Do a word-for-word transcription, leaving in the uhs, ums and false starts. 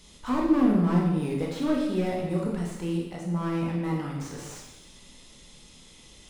Pardon my reminding you that you are here in your capacity as my Amaniensis.